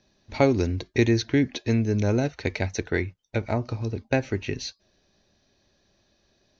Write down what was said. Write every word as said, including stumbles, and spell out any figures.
Poland, it is grouped in the Nalewka category of alcoholic beverages.